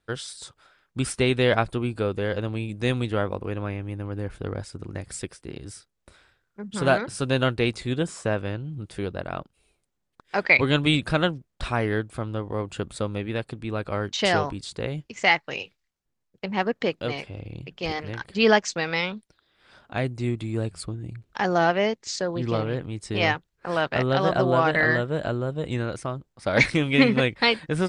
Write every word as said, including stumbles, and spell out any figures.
first. We stay there after we go there, and then we then we drive all the way to Miami, and then we're there for the rest of the next six days. So that Mm-hmm. so then on day two to seven, let's figure that out. We're Okay. gonna be kind of tired from the road trip, so maybe that could be like our chill Chill. beach day. Exactly. We can have a picnic. Okay, Again, picnic. do you like swimming? I do. Do you like swimming? I love it. So we You love can, it? Me too. yeah, I love I it. I love it. love I the love it. I water. love it. I love it. You know that song? Sorry, I'm getting like I this is